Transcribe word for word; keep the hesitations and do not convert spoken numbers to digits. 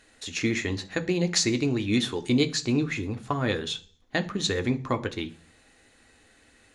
Institutions have been exceedingly useful in extinguishing fires and preserving property.